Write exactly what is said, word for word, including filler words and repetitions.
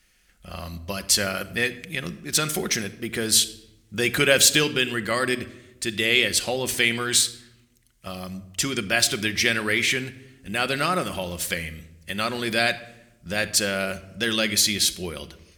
Um, but, uh, it, you know, it's unfortunate because they could have still been regarded today as Hall of Famers, um, two of the best of their generation, and now they're not in the Hall of Fame. And not only that, that uh, their legacy is spoiled.